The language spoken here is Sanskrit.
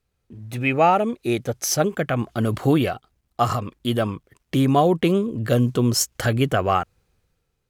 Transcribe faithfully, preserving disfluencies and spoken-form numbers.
द्विवारम् एतत् सङ्कटम् अनुभूय अहम् इदं टीमौटिङ्ग् गन्तुं स्थगितवान्।